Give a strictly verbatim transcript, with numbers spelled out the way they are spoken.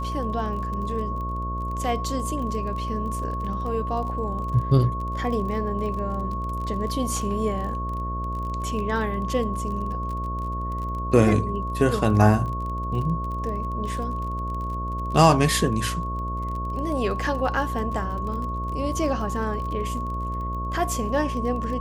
片段可能就是在致敬这个片子，然后又包括它里面的那个整个剧情也挺让人震惊的。对，就是很难。嗯，对，你说。哦，没事，你说。那你有看过《阿凡达》吗？因为这个好像也是，他前一段时间不是